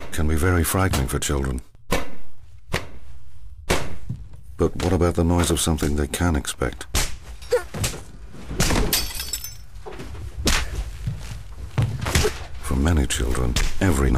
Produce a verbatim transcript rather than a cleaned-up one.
can be very frightening for children. But what about the noise of something they can expect? For many children, every